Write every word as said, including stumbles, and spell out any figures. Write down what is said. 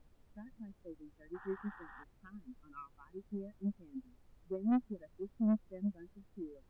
Start by saving thirty-three percent of time on our body care and candles. Then you put a fifteen stem bunch of tulips